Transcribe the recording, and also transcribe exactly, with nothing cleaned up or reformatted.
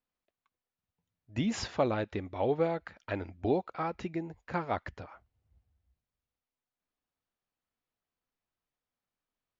Dies verleiht dem Bauwerk einen burgartigen Charakter.